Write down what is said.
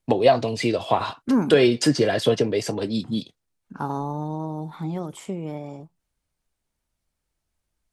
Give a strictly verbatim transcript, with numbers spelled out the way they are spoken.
某样东西的话，嗯，对自己来说就没什么意义。哦，很有趣耶。